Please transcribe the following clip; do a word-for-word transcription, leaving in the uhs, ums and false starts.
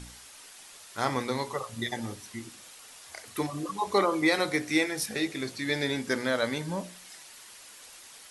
Ah, mondongo colombiano, sí. Tu mondongo colombiano que tienes ahí, que lo estoy viendo en internet ahora mismo.